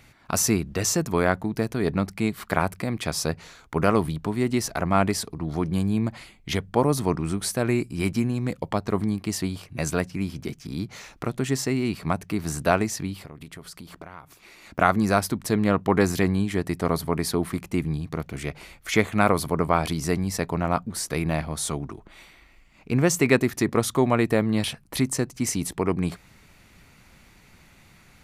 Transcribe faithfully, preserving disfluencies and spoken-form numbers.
Asi deset vojáků této jednotky v krátkém čase podalo výpovědi z armády s odůvodněním, že po rozvodu zůstali jedinými opatrovníky svých nezletilých dětí, protože se jejich matky vzdali svých rodičovských práv. Právní zástupce měl podezření, že tyto rozvody jsou fiktivní, protože všechna rozvodová řízení se konala u stejného soudu. Investigativci prozkoumali téměř třicet tisíc podobných